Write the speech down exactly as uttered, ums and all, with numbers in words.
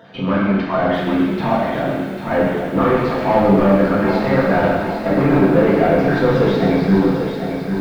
When I actually talk to them, I've learned to follow them and understand that at the end of the day, guys, there's no such thing as